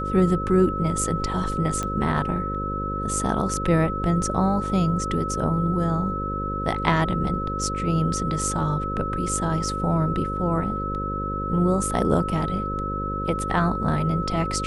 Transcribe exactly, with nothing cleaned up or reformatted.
Through the bruteness and toughness of matter, a subtle spirit bends all things to its own will. The adamant streams into soft but precise form before it, and whilst I look at it, its outline and texture